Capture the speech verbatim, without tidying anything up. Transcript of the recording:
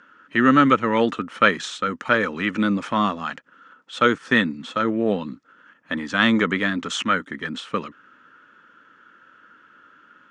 He remembered her altered face, so pale even in the firelight, so thin, so worn, and his anger began to smoke against Philip.